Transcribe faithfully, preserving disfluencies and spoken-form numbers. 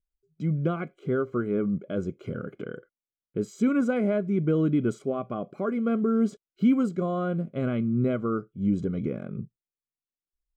do not care for him as a character. As soon as I had the ability to swap out party members, he was gone and I never used him again.